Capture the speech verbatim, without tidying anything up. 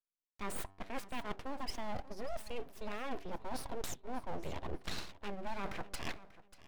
das respiratorische Syncytialvirus und Noroviren, ein Mördercocktail.